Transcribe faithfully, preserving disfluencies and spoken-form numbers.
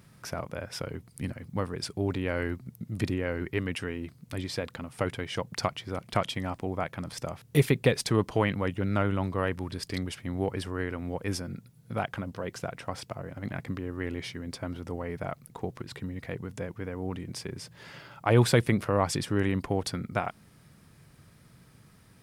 out there. So, you know, whether it's audio, video, imagery, as you said, kind of Photoshop touches up, touching up, all that kind of stuff. If it gets to a point where you're no longer able to distinguish between what is real and what isn't, that kind of breaks that trust barrier. I think that can be a real issue in terms of the way that corporates communicate with their with their audiences. I also think for us it's really important that